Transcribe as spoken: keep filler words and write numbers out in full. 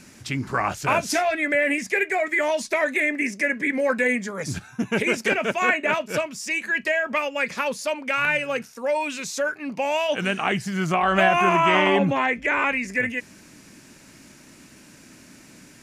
process. I'm telling you, man, he's going to go to the All-Star game and he's going to be more dangerous. He's going to find out some secret there about like how some guy like throws a certain ball. And then ices his arm oh, after the game. Oh my God, he's going to get...